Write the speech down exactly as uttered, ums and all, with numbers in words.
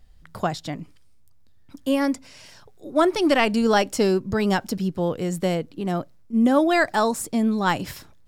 question. And one thing that I do like to bring up to people is that, you know, nowhere else in life